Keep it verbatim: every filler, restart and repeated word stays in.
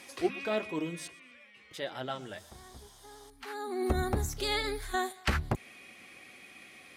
उपकार करून चे अलार्म लाय.